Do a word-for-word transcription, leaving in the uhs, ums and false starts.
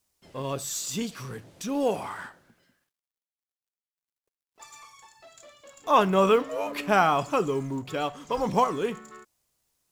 A secret door. Another Moo Cow. Hello, Moo Cow. I'm a Parley.